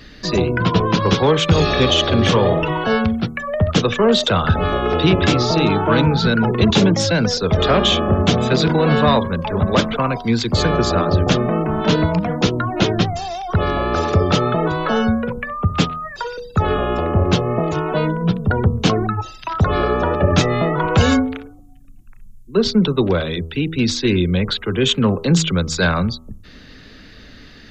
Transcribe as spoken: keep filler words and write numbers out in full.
C. Proportional pitch control. For the first time, P P C brings an intimate sense of touch and physical involvement to an electronic music synthesizer. Listen to the way P P C makes traditional instrument sounds